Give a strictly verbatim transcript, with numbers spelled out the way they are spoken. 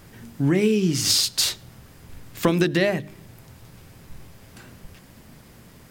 raised from the dead.